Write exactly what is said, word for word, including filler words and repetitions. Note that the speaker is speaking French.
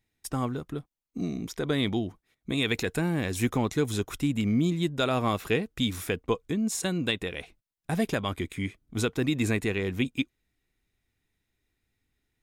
Cette enveloppe-là, hum, c'était bien beau. Mais avec le temps, ce vieux compte-là vous a coûté des milliers de dollars en frais, puis vous ne faites pas une scène d'intérêt. Avec la Banque Q, vous obtenez des intérêts élevés et